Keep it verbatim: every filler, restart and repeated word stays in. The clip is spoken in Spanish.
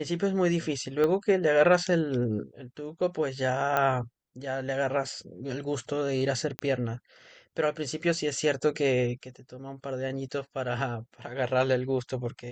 principio es muy difícil. Luego que le agarras el, el truco, pues ya, ya le agarras el gusto de ir a hacer piernas. Pero al principio sí es cierto que, que te toma un par de añitos para, para agarrarle el gusto, porque